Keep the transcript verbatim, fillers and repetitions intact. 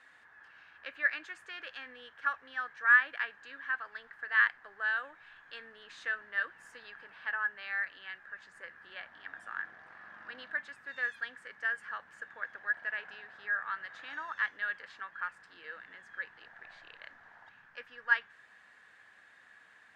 If you're interested in the kelp meal dried, I do have a link for that below in the show notes, so you can head on there and purchase it via Amazon. When you purchase through those links, it does help support the work that I do here on the channel at no additional cost to you and is greatly appreciated. If you like